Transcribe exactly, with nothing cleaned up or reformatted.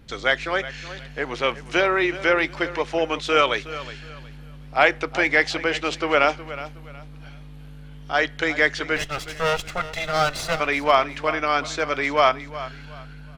Actually, it was a very, very quick performance early. Eight, the Pink Exhibitionist, the winner. Eight, Pink Exhibitionist first, twenty-nine seventy-one, twenty-nine seventy-one.